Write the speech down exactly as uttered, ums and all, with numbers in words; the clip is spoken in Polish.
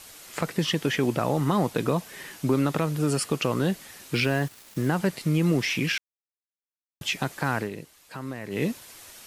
faktycznie to się udało. Mało tego, byłem naprawdę zaskoczony, że nawet nie musisz Akary kamery